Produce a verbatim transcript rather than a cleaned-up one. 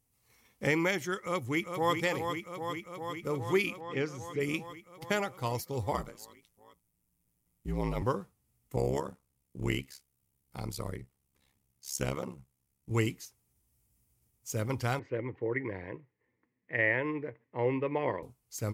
A measure of wheat for a penny. The wheat is the Pentecostal harvest. You will number four weeks, I'm sorry, seven weeks, seven times seven, forty-nine, and on the morrow, seven